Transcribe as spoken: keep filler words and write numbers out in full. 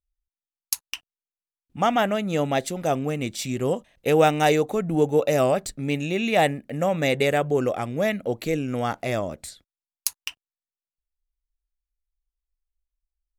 Mama nonyiewo machunga ang'wen e chiro. E wang'ayo koduogo e ot, min Lilian nomede rabolo ang'wen okelnwa e ot.